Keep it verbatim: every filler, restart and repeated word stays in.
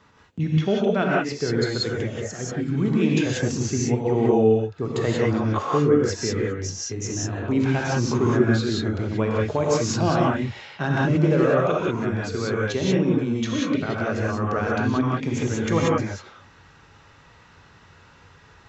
You talked about the experience for the guests. I'd be really interested to see what your, your take on the crew experience is now. We've had some crew members who've been away for quite some time, and maybe there are other crew members who are genuinely intrigued about the Asmara brand and might be considering joining us.